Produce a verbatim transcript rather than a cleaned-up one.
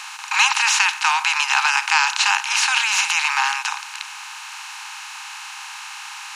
Mentre Sir Toby mi dava la caccia, i sorrisi di rimando.